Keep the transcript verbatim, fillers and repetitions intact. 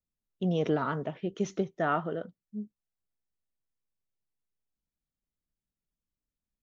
in Irlanda. Che, che spettacolo.